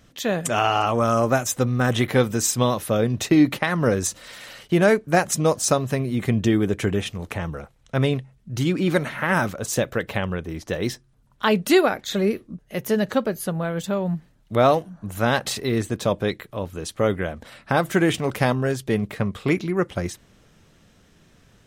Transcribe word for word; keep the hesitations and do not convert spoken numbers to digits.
Ah, well, that's the magic of the smartphone. Two cameras. You know, that's not something you can do with a traditional camera. I mean, do you even have a separate camera these days? I do, actually. It's in a cupboard somewhere at home. Well, that is the topic of this programme. Have traditional cameras been completely replaced